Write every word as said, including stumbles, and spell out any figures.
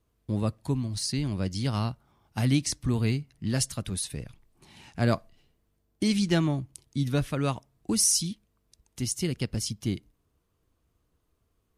on va commencer, on va dire, à aller explorer la stratosphère. Alors, évidemment, il va falloir aussi tester la capacité